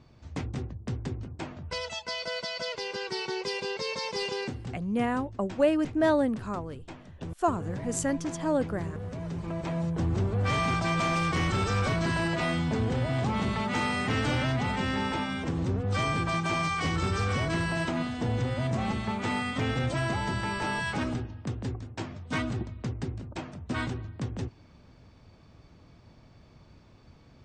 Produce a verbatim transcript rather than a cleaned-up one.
And now, away with melancholy. Father has sent a telegram.